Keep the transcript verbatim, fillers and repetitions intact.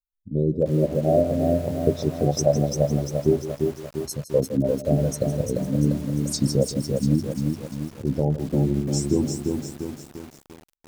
Mais dernièrement, en fait, j'ai commencé à m'activité, ça se passe le matin, à cinq heures trente, six heures, six heures trente, et donc, je suis